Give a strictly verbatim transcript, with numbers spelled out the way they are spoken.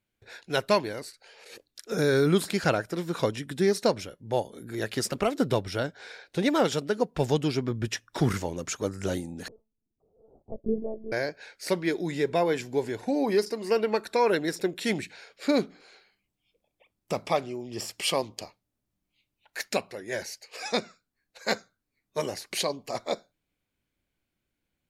Natomiast ludzki charakter wychodzi, gdy jest dobrze, bo jak jest naprawdę dobrze, to nie ma żadnego powodu, żeby być kurwą na przykład dla innych. Sobie ujebałeś w głowie, hu, jestem znanym aktorem, jestem kimś. Hm. Ta pani u mnie sprząta. Kto to jest? Ona sprząta.